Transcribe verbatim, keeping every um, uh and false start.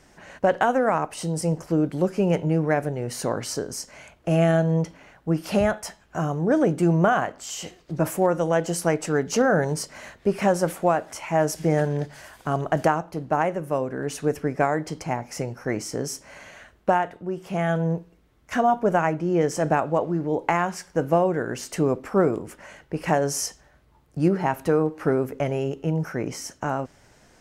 But other options include looking at new revenue sources, and we can't um, really do much before the legislature adjourns because of what has been um, adopted by the voters with regard to tax increases. But we can come up with ideas about what we will ask the voters to approve, because you have to approve any increase of